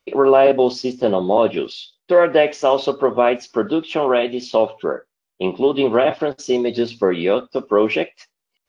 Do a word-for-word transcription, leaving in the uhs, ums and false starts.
reliable system of modules, Toradex also provides production-ready software, including reference images for Yocto project,